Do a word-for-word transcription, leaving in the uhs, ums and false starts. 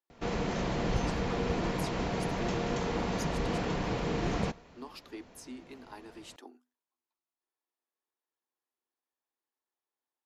Noch strebt sie in eine Richtung.